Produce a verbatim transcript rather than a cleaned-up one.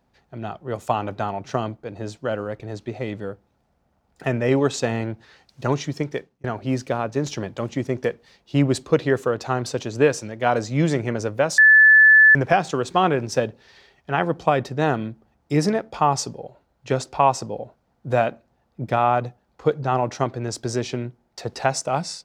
am not real fond of Donald Trump and his rhetoric and his behavior. And they were saying, don't you think that, you know, he's God's instrument? Don't you think that he was put here for a time such as this and that God is using him as a vessel? And the pastor responded and said, and I replied to them, isn't it possible, just possible, that God put Donald Trump in this position to test us?